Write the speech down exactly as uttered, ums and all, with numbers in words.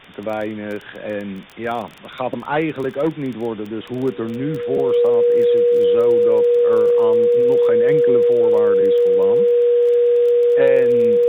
te weinig. En ja, dat gaat hem eigenlijk ook niet worden. Dus hoe het er nu voor staat, is het zo dat er aan nog geen enkele voorwaarde is voldaan. En